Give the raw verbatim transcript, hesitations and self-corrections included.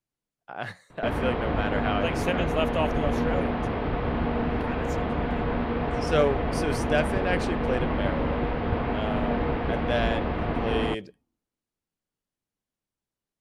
I I feel like no matter how I Like Simmons left off the Australian team. Kinda seems like it. So so Stephen actually played at Maryland, um, and then he played